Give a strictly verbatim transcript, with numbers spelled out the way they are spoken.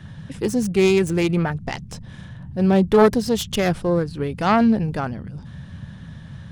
is as gay as Lady Macbeth, and my daughter's as cheerful as Regan and Goneril.